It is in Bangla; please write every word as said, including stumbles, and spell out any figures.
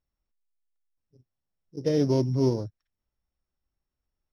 এটাই বন্ধু।